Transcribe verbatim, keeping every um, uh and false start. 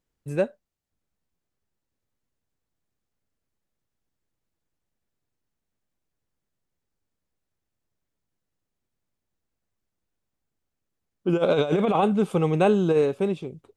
ده. لا، غالبا عنده فينومينال فينيشنج.